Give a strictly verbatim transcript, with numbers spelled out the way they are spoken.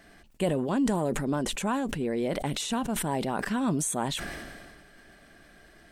Get a one dollar per month trial period at shopify.com slash